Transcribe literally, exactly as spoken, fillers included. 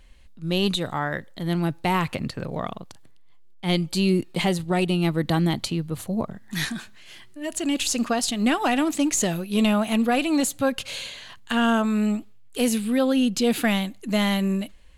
major art, and then went back into the world. And do you, has writing ever done that to you before? That's an interesting question. No, I don't think so. You know, and writing this book um, is really different than